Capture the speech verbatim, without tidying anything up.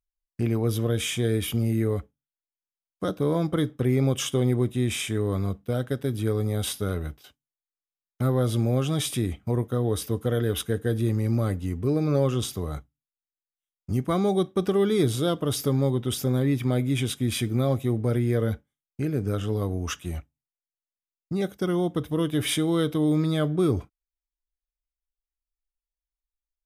или возвращаясь в нее. Потом предпримут что-нибудь еще, но так это дело не оставят. А возможностей у руководства Королевской академии магии было множество. Не помогут патрули, запросто могут установить магические сигналки у барьера или даже ловушки. Некоторый опыт против всего этого у меня был.